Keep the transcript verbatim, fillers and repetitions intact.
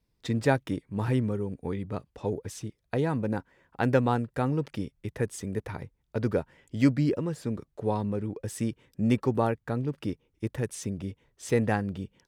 ꯆꯤꯟꯖꯥꯛꯀꯤ ꯃꯍꯩ ꯃꯔꯣꯡ ꯑꯣꯏꯔꯤꯕ ꯐꯧ ꯑꯁꯤ ꯑꯌꯥꯝꯕꯅ ꯑꯟꯗꯃꯥꯟ ꯀꯥꯡꯂꯨꯞꯀꯤ ꯏꯊꯠꯁꯤꯡꯗ ꯊꯥꯏ, ꯑꯗꯨꯒ ꯌꯨꯕꯤ ꯑꯃꯁꯨꯡ ꯀ꯭ꯋꯥ ꯃꯔꯨ ꯑꯁꯤ ꯅꯤꯀꯣꯕꯥꯔ ꯀꯥꯡꯂꯨꯞꯀꯤ ꯏꯊꯠꯁꯤꯡꯒꯤ ꯁꯦꯟꯗꯥꯟꯒꯤ